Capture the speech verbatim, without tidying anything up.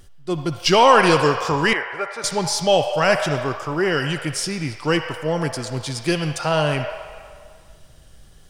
the majority of her career. That's just one small fraction of her career. You can see these great performances when she's given time